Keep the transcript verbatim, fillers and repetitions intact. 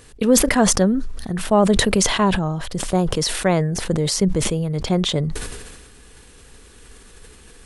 It was the custom, and Father took his hat off to thank his friends for their sympathy and attention.